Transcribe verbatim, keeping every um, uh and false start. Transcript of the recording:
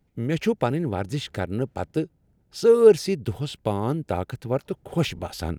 مےٚ چھ پنٕنۍ ورزش کرنہٕ پتہٕ سٲرۍسٕے دۄہس پان طاقتور تہٕ خۄش باسان۔